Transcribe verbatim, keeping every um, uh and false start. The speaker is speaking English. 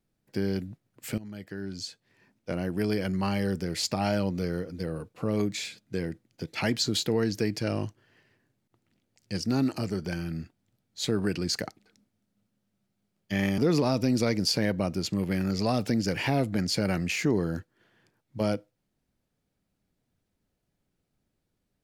filmmakers that I really admire their style, their their approach, their the types of stories they tell, is none other than Sir Ridley Scott. And there's a lot of things I can say about this movie, and there's a lot of things that have been said, I'm sure, but